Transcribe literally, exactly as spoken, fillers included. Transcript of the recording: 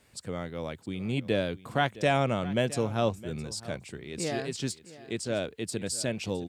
come out and go like, we need to crack down on mental health in this country. It's yeah. just, it's just yeah. it's a it's an essential